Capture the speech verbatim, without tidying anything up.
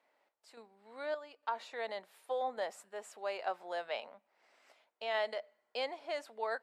to really usher in in fullness this way of living. And in his work